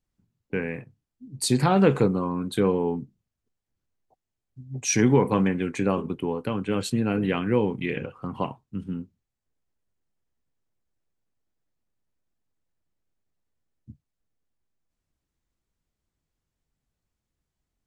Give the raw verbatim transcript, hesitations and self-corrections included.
对，其他的可能就水果方面就知道的不多，但我知道新西兰的羊肉也很好。嗯哼。